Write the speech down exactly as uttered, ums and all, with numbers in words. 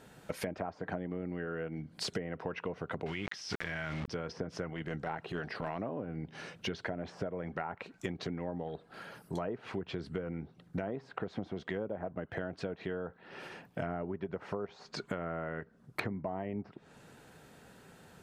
a fantastic honeymoon. We were in Spain and Portugal for a couple of weeks, and uh, since then we've been back here in Toronto and just kind of settling back into normal life, which has been nice. Christmas was good. I had my parents out here. Uh, we did the first uh, combined